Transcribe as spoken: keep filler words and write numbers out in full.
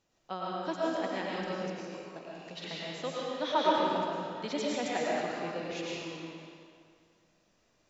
Uh, cause I think I never told you this like question like this. So you know how they communicate? They just press like the calculator to show you.